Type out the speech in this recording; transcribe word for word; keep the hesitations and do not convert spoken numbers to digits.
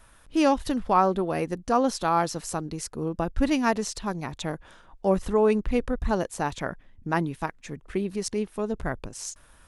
He often whiled away the dullest hours of Sunday school by putting out his tongue at her or throwing paper pellets at her, manufactured previously for the purpose.